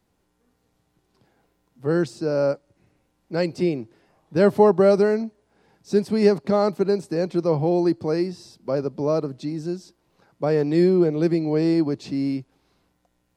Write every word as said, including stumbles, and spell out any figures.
Verse uh, nineteen. Therefore, brethren, since we have confidence to enter the holy place by the blood of Jesus, by a new and living way which he